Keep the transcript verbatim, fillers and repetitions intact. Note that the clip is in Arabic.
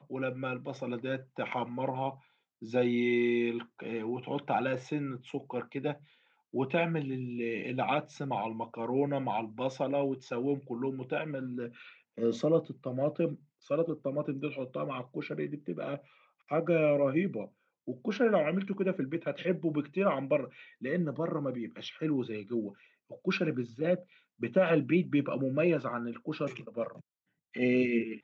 ولمّا البصلة ديّة تحمّرها زي الك وتحط عليها سِنّة سُكّر كده، وتعمل ال العدس مع المكرونة مع البصلة وتسوّيهم كلّهم وتعمل آآ سلطة طماطم، سلطة الطماطم دي تحطها مع الكشري دي بتبقى حاجة رهيبة، والكشري لو عملته كده في البيت هتحبه بكتير عن برّه، لإن برّه ما بيبقاش حلو زي جوّه، الكشري بالذات بتاع البيت بيبقى مميز عن الكشري اللي برّه. آآ